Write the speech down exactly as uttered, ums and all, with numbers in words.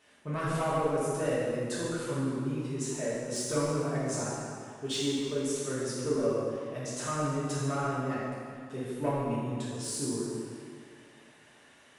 When my father was dead, they took from beneath his head the stone of exile, which he had placed for his pillow, and tying it to my neck, they flung me into a sewer.